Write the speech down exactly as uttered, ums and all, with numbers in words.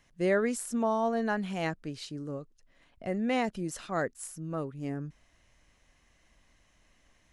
Very small and unhappy she looked, and Matthew's heart smote him.